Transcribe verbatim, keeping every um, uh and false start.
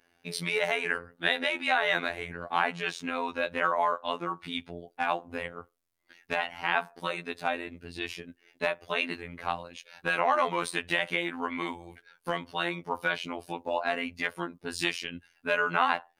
makes me a hater. Maybe I am a hater. I just know that there are other people out there that have played the tight end position, that played it in college, that aren't almost a decade removed from playing professional football at a different position, that are not